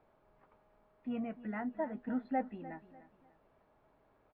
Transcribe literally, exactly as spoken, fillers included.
Tiene planta de cruz latina.